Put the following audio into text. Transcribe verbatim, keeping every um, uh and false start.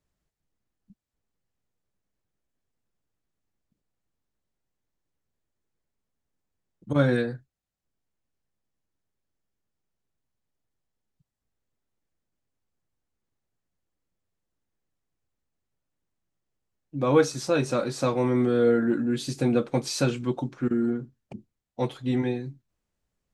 Ouais, bah ouais, c'est ça, et ça, et ça rend même euh, le, le système d'apprentissage beaucoup plus, entre guillemets.